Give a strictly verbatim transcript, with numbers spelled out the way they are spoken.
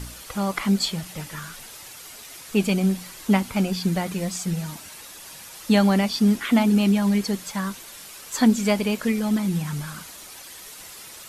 더 감추었다가 이제는 나타내신 바 되었으며 영원하신 하나님의 명을 조차 선지자들의 글로 말미암아